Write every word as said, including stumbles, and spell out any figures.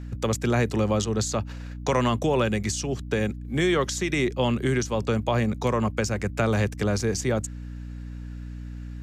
valitettavasti lähitulevaisuudessa koronaan kuolleidenkin suhteen. New York City on Yhdysvaltojen pahin koronapesäke tällä hetkellä ja se sijaitsee